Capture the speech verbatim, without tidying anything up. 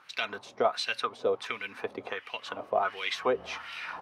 standard Strat setup, so two hundred fifty K pots and a five way switch.